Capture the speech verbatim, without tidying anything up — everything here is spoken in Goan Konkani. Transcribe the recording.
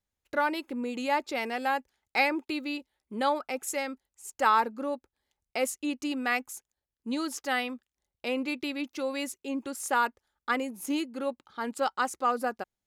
इलेक्ट्रॉनिक मिडिया चॅनलांत एमटीव्ही, णव XM, star group, SET max, news time, NDTV चोवीस इनटू सात आनी झी ग्रुप हांचो आस्पाव जाता.